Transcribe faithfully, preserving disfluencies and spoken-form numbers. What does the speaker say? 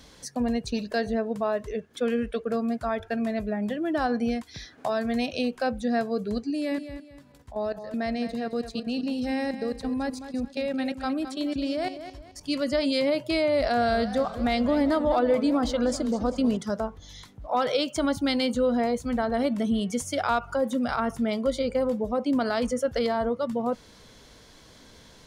इसको मैंने छील कर जो है वो बाहर छोटे छोटे टुकड़ों में काट कर मैंने ब्लेंडर में डाल दिया है। और मैंने एक कप जो है वो दूध लिया है और मैंने जो है वो चीनी ली है दो चम्मच, क्योंकि मैंने कम ही चीनी ली है। इसकी वजह यह है कि जो मैंगो है ना वो ऑलरेडी माशाल्लाह से बहुत ही मीठा था। और एक चम्मच मैंने जो है इसमें डाला है दही, जिससे आपका जो आज मैंगो शेक है वो बहुत ही मलाई जैसा तैयार होगा। बहुत